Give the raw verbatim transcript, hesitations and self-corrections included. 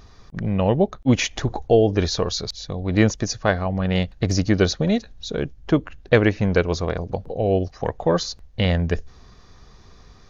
notebook, which took all the resources. So we didn't specify how many executors we need, so it took everything that was available, all for course. And the